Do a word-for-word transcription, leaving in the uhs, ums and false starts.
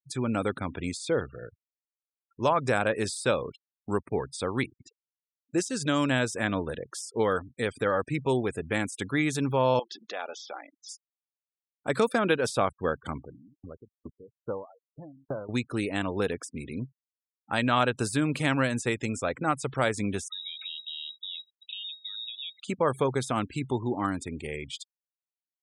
to another company's server. Log data is sowed, reports are reaped. This is known as analytics, or if there are people with advanced degrees involved, data science. I co-founded a software company, like a so I attend a weekly analytics meeting. I nod at the Zoom camera and say things like, not surprising to keep our focus on people who aren't engaged.